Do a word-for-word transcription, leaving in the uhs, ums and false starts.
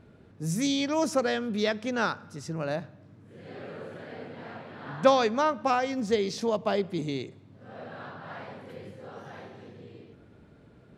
Jerusalem biakina chisin wale doi mang pa in Jesu pai pi hi